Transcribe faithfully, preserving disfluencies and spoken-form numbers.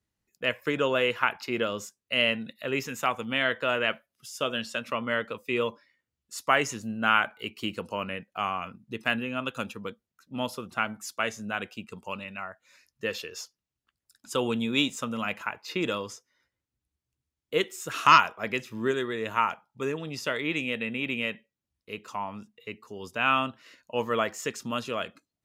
that Frito-Lay hot Cheetos. And at least in South America, that Southern Central America feel, spice is not a key component, um, depending on the country, but most of the time, spice is not a key component in our dishes. So when you eat something like hot Cheetos, it's hot, like it's really, really hot. But then when you start eating it and eating it, it calms, it cools down. Over like six months, you're like,